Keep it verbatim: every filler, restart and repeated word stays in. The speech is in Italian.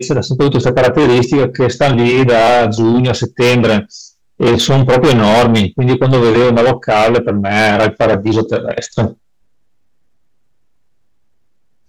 c'è sempre avuto questa caratteristica che sta lì da giugno a settembre e sono proprio enormi, quindi quando vedevo una locale per me era il paradiso terrestre.